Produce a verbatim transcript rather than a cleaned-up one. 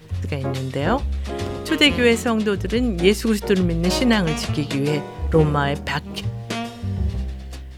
가 있는데요. 초대교회 성도들은 예수 그리스도를 믿는 신앙을 지키기 위해 로마의 박